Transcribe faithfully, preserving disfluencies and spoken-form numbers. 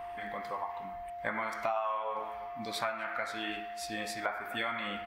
me encuentro más cómodo. Hemos estado dos años casi sin, sin la afición y